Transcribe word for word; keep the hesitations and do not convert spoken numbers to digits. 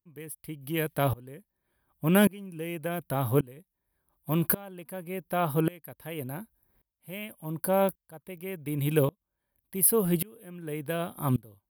ᱵᱮᱥ ᱴᱷᱤᱠ ᱜᱮᱭᱟ ᱛᱟᱦᱚᱞᱮ ᱚᱱᱟᱜᱤᱧ ᱞᱟᱹᱭᱫᱟ ᱛᱟᱦᱚᱞᱮ ᱚᱱᱠᱟ ᱞᱮᱠᱟᱜᱮ ᱛᱟᱦᱚᱞᱮ ᱠᱟᱛᱷᱟᱭᱮᱱᱟ᱾ ᱦᱮᱸ ᱚᱱᱠᱟ ᱠᱟᱛᱮᱜᱮ ᱫᱤᱱ ᱦᱤᱞᱳᱜ ᱛᱤᱥᱚᱜ ᱦᱤᱡᱩᱜ ᱮᱢ ᱞᱟᱹᱭᱫᱟ ᱟᱢᱫᱚ?